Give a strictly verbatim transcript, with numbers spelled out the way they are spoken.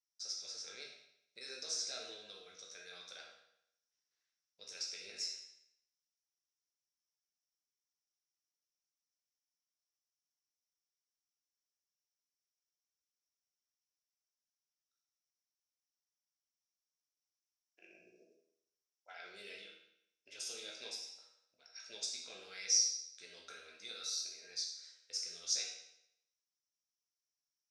esas cosas a mí. Y desde entonces, claro, no, no he vuelto a tener otra, otra experiencia. Bueno, mira, yo, yo soy agnóstico. Bueno, agnóstico no es que no creo en Dios, ni en eso, es que no lo sé.